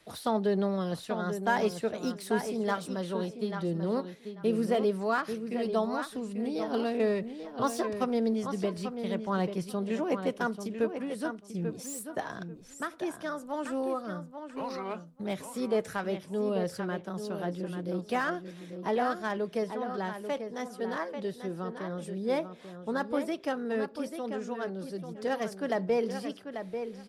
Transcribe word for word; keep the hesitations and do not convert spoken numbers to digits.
pour cent de non euh, sur Insta et sur X aussi une large majorité de non. Et vous allez voir que dans mon souvenir, le, l'ancien Premier ministre de Belgique qui répond à la question du jour était un petit peu plus optimiste. Marquez quinze, bonjour. Bonjour. Merci d'être avec nous euh, ce matin sur Radio Judaïka. Alors, à l'occasion de la fête nationale de ce vingt et un juillet, on a posé comme euh, question du jour à nos auditeurs, est-ce que la Belgique